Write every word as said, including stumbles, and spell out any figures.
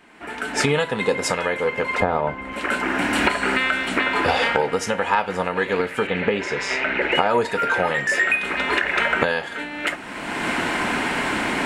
So you're not going to get this on a regular paper towel. Well, this never happens on a regular freaking basis. I always get the coins. Eh.